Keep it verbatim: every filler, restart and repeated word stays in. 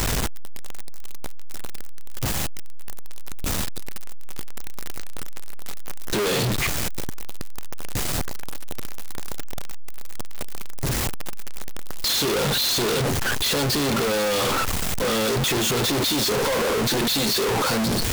是的，是的，像这个呃，就是说这个记者报道的这个记者，我看